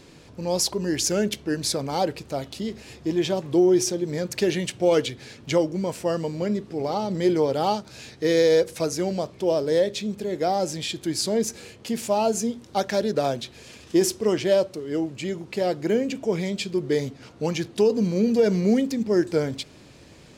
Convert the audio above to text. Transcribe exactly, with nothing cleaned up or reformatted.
O nosso comerciante permissionário que está aqui, ele já doa esse alimento que a gente pode, de alguma forma, manipular, melhorar, é, fazer uma toalete e entregar às instituições que fazem a caridade. Esse projeto, eu digo que é a grande corrente do bem, onde todo mundo é muito importante.